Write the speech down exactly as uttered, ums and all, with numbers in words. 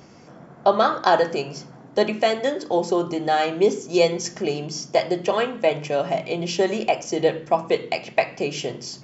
Among other things the defendants also deny Miss Yen's claims that the joint venture had initially exceeded profit expectations